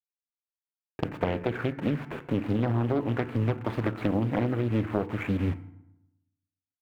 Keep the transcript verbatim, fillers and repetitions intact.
Der zweite Schritt ist, den Kinderhandel und der Kinderprostitution einen Riegel vorzuschieben.